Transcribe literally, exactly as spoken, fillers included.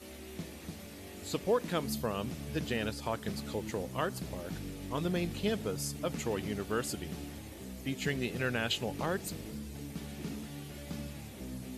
Support comes from the Janice Hawkins Cultural Arts Park on the main campus of Troy University, featuring the international arts